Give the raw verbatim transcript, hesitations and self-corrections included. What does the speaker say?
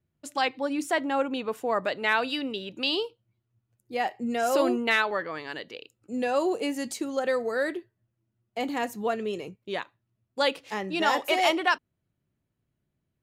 Just like, well, you said no to me before, but now you need me? Yeah, no. So now we're going on a date. No is a two-letter word and has one meaning. Yeah. Like, and you know, it, it ended up